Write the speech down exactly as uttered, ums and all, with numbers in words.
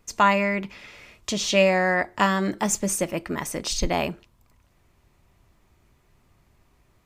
inspired to share um, a specific message today.